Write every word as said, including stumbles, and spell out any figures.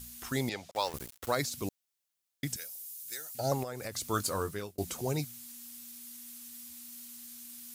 Premium quality, priced below retail. Their online experts are available twenty